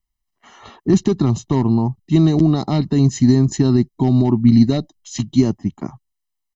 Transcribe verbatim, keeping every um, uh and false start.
Este trastorno tiene una alta incidencia de comorbilidad psiquiátrica.